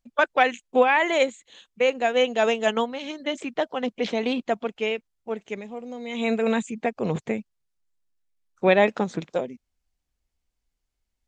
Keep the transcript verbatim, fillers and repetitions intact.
Pa' ¿Cuál, cuáles? Venga, venga, venga, no me agende cita con especialista, porque, porque mejor no me agenda una cita con usted, fuera del consultorio.